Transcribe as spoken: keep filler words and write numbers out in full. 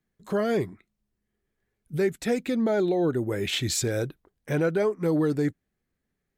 crying. "They've taken my Lord away," she said, "and I don't know where they've